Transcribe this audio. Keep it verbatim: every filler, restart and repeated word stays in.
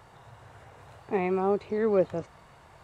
I am out here with a